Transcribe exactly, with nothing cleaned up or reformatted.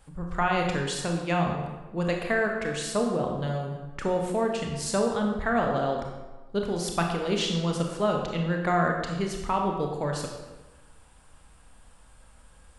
A proprietor so young, with a character so well known, to a fortune so unparalleled, little speculation was afloat in regard to his probable course of